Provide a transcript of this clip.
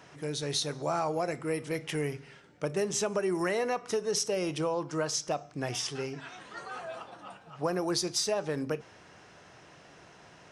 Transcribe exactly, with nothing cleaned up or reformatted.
because I said, wow, what a great victory. But then somebody ran up to the stage all dressed up nicely when it was at seven. But